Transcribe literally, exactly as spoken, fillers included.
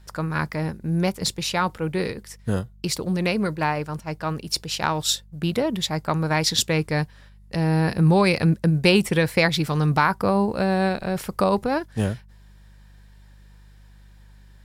kan maken met een speciaal product, ja. is de ondernemer blij, want hij kan iets speciaals bieden. Dus hij kan bij wijze van spreken uh, een mooie, een, een betere versie van een bako uh, uh, verkopen. Ja.